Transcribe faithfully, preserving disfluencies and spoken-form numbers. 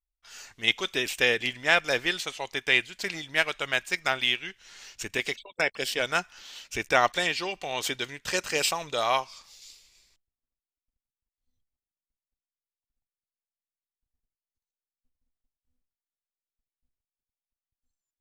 Mais écoute, euh, c'était les lumières de la ville se sont éteindues, tu sais, les lumières automatiques dans les rues. C'était quelque chose d'impressionnant. C'était en plein jour, puis on s'est devenu très très sombre dehors.